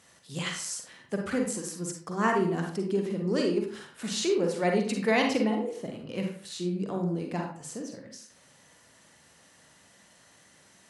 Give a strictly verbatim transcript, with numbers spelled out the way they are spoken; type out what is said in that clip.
Yes, the princess was glad enough to give him leave, for she was ready to grant him anything if she only got the scissors.